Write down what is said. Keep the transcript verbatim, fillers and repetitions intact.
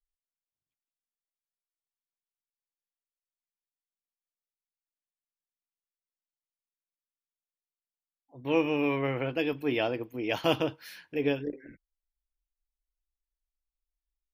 不不不不不不，那个不一样，那个不一样，那个那个